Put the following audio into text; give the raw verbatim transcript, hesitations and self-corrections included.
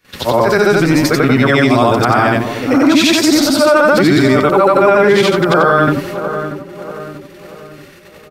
Well, this is like you hear me all the time. And you should see some stuff.